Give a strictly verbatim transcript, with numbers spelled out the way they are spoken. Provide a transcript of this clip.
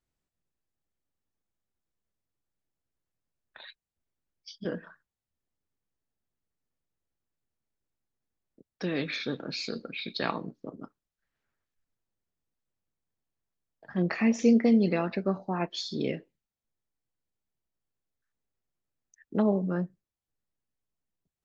是，对，是的，是的，是这样子的。很开心跟你聊这个话题。那我们